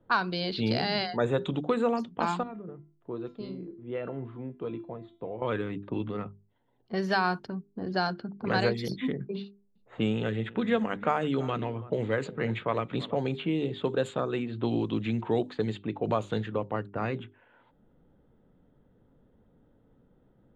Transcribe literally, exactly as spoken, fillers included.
Ah, bem, acho que Sim, é. mas é tudo coisa lá do Tá, passado, né? Coisa sim. que vieram junto ali com a história e tudo, né? Exato, exato. Mas Tomara a que isso gente, mude. sim, a gente podia marcar aí uma nova conversa pra gente falar principalmente sobre essa lei do, do Jim Crow, que você me explicou bastante do apartheid.